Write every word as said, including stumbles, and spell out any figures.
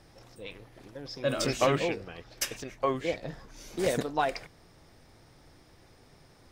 thing. You've never seen an ocean, ocean mate. It's an ocean. Yeah, yeah, but like,